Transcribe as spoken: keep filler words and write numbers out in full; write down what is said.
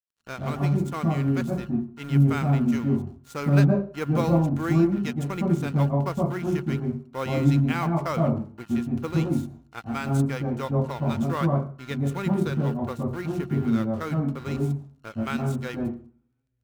Uh, I think it's time you invested in your family jewels. So let your bulbs breathe. Get twenty percent off plus free shipping by using our code, which is police at manscaped dot com. That's right, you get twenty percent off plus free shipping with our code police at manscaped